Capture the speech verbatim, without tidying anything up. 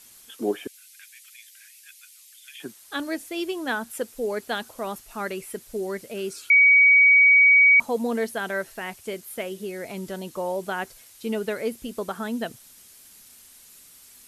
It's more sure that everybody's behind it in opposition. And receiving that support, that cross-party support, is homeowners that are affected, say here in Donegal, that, you know, there is people behind them.